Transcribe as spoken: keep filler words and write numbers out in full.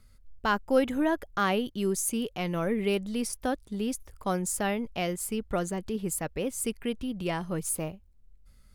পাকৈঢোৰাক I U C এনৰ red লিষ্টত list concern এলচি প্ৰজাতি হিচাপে স্বীকৃতি দিয়া হৈছে।